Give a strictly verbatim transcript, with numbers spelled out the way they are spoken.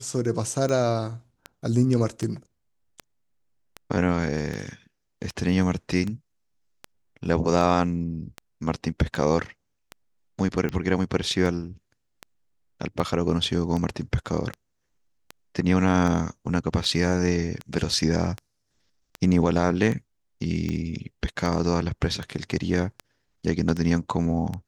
sobrepasar a, al niño Martín. Bueno, eh, este niño Martín le apodaban Martín Pescador, muy por- porque era muy parecido al, al pájaro conocido como Martín Pescador. Tenía una, una capacidad de velocidad inigualable y pescaba todas las presas que él quería, ya que no tenían cómo